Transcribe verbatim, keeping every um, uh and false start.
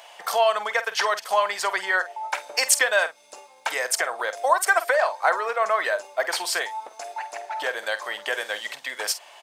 You clone him, we got the George Clooney's over here. It's gonna, yeah, it's gonna rip. Or it's gonna fail. I really don't know yet. I guess we'll see. Get in there, Queen, get in there. You can do this.